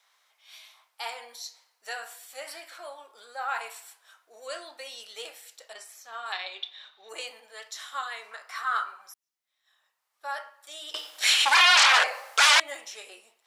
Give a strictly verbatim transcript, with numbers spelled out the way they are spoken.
and the physical life will be left aside when the time comes. But the pure energy